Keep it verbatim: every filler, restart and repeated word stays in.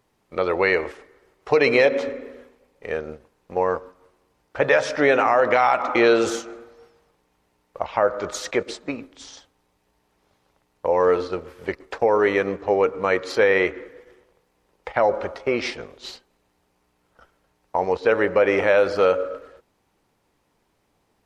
Another way of putting it in more pedestrian argot is a heart that skips beats. Or as the Victorian poet might say, palpitations. Almost everybody has a